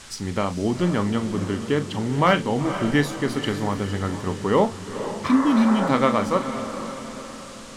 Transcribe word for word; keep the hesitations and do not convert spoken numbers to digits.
모든 영령분들께 정말 너무 고개 숙여서 죄송하다는 생각이 들었고요. 한 분 한 분 다가가서